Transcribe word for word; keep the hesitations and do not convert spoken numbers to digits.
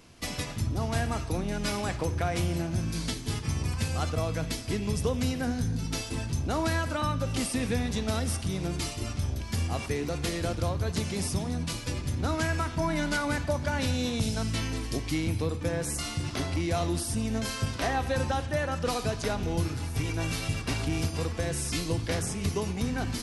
Não é maconha, não é cocaína, a droga que nos domina. Não é a droga que se vende na esquina, a verdadeira droga de quem sonha. Não é maconha, não é cocaína, o que entorpece, o que alucina, é a verdadeira droga de amor fina. O que entorpece, enlouquece e domina.